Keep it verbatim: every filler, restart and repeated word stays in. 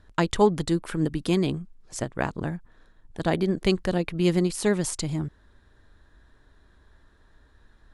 "I told the Duke from the beginning," said Rattler, "that I didn't think that I could be of any service to him."